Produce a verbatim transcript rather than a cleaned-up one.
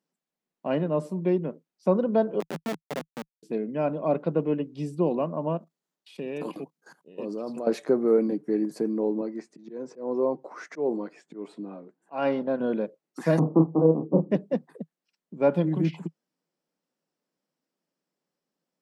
Aynen, asıl beyin o. Sanırım ben öyle seviyorum. Yani arkada böyle gizli olan ama şeye Tamam. çok O zaman etkisi. başka bir örnek vereyim senin olmak isteyeceğin. Sen o zaman kuşçu olmak istiyorsun abi. Aynen öyle. Sen zaten Bir kuş kuş